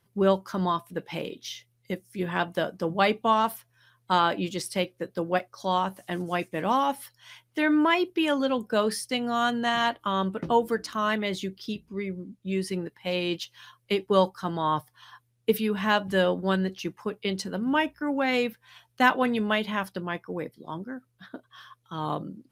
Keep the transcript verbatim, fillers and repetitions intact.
will come off the page. If you have the, the wipe off, uh, you just take the, the wet cloth and wipe it off. There might be a little ghosting on that, um, but over time, as you keep reusing the page, it will come off. If you have the one that you put into the microwave, that one you might have to microwave longer. um,